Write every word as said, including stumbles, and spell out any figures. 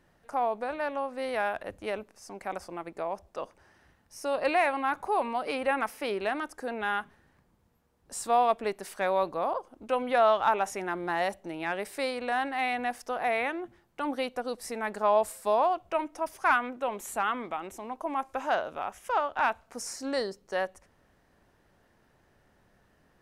Kabel eller via ett hjälp som kallas för navigator. Så eleverna kommer i denna filen att kunna svara på lite frågor. De gör alla sina mätningar i filen en efter en. De ritar upp sina grafer. De tar fram de samband som de kommer att behöva för att på slutet